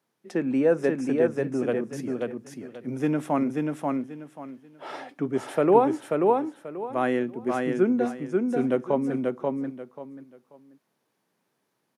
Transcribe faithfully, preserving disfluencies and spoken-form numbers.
Lehrsätze Lehrsätze reduziert. reduziert. Im Sinne von, Sinne von, Sinne von du bist verloren, du bist verloren, weil du bist ein Sünder, Sünder, Sünder kommen, Sünder kommen, Sünder kommen.